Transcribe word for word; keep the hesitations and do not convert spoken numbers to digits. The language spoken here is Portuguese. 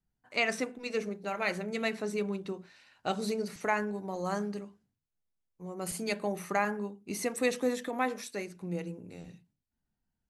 Era sempre comidas muito normais. A minha mãe fazia muito arrozinho de frango, malandro, uma massinha com frango, e sempre foi as coisas que eu mais gostei de comer em, eh,